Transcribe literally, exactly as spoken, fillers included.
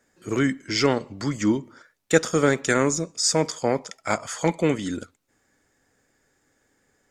Rue Jean Bouillot, quatre-vingt-quinze, cent trente à Franconville